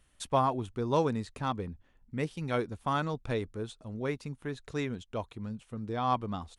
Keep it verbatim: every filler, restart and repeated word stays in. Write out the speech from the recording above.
Spark was below in his cabin, making out the final papers and waiting for his clearance documents from the harbour master.